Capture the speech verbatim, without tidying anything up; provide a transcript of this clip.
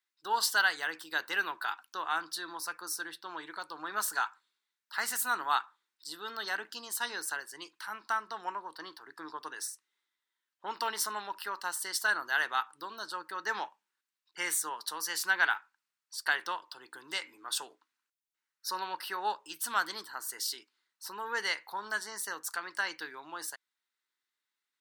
どうしたらやる気が出るのかと暗中模索する人もいるかと思いますが、大切なのは自分のやる気に左右されずに淡々と物事に取り組むことです。本当にその目標を達成したいのであれば、どんな状況でもペースを調整しながらしっかりと取り組んでみましょう。その目標をいつまでに達成し、その上でこんな人生をつかみたいという思いさえ